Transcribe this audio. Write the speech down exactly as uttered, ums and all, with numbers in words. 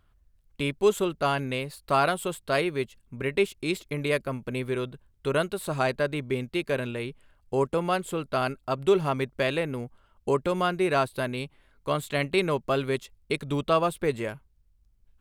ਟੀਪੂ ਸੁਲਤਾਨ ਨੇ ਸਤਾਰਾਂ ਸੌ ਸਤਾਈ ਵਿੱਚ ਬ੍ਰਿਟਿਸ਼ ਈਸਟ ਇੰਡੀਆ ਕੰਪਨੀ ਵਿਰੁੱਧ ਤੁਰੰਤ ਸਹਾਇਤਾ ਦੀ ਬੇਨਤੀ ਕਰਨ ਲਈ ottoman ਸੁਲਤਾਨ ਅਬਦੁਲ ਹਾਮਿਦ ਪਹਿਲੇ ਨੂੰ ottoman ਦੀ ਰਾਜਧਾਨੀ ਕੌਂਸਟੈਂਟੀਨੋਪਲ ਵਿੱਚ ਇੱਕ ਦੂਤਾਵਾਸ ਭੇਜਿਆ।